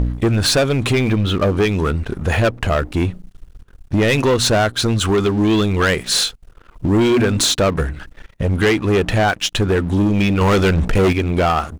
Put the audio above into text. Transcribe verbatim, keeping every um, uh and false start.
In the seven kingdoms of England, the Heptarchy, the Anglo-Saxons were the ruling race, rude and stubborn, and greatly attached to their gloomy northern pagan gods.